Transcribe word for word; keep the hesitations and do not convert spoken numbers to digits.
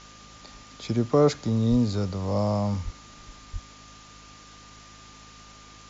черепашки ниндзя два